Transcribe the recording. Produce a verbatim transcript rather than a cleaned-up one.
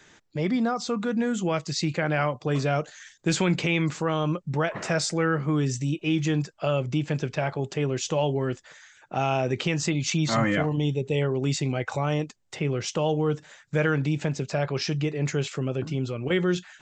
maybe not so good news. We'll have to see kind of how it plays out. This one came from Brett Tessler, who is the agent of defensive tackle Taylor Stallworth. Uh, the Kansas City Chiefs oh, informed yeah. me that they are releasing my client, Taylor Stallworth. Veteran defensive tackle should get interest from other teams on waivers.